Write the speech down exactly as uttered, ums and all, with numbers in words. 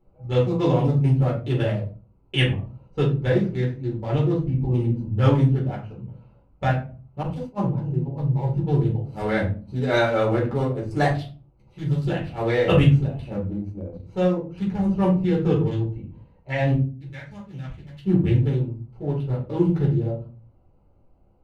The Coca-Cola Screenshot event ever. So it's very scarcely one of those people who needs no introduction, but not just on one level, on multiple levels. Okay. She's uh, what you call a slash. She's a slash. Okay. A big slash. A big slash. So she comes from theatre royalty. And if that's not enough, she actually went and forged her own career